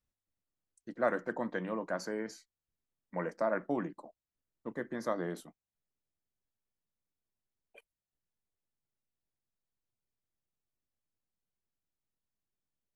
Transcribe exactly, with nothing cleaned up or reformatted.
Y claro, este contenido lo que hace es molestar al público. ¿Tú qué piensas de eso?